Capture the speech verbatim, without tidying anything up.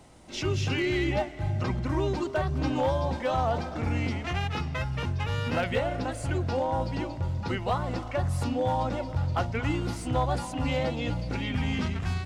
Чужие друг другу так много открыв. Наверное, с любовью бывает, как с морем, отлив снова сменит прилив.